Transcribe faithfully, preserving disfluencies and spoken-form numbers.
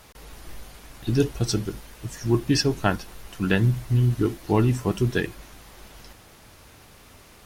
Is it possible, if you would be so kind, to lend me your brolly for today?